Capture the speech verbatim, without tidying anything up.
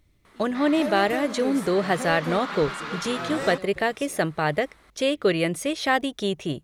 उन्होंने बारह जून दो हजार नौ को जी क्यू पत्रिका के संपादक चे कुरियन से शादी की थी।